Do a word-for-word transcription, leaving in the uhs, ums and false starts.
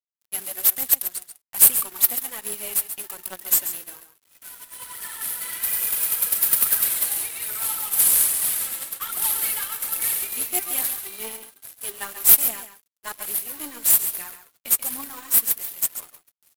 de los textos, así como Esther Benavides en control de sonido. Dice Pierre Brunet que en la Odisea la aparición de Nausicaa es como un oasis de frescor.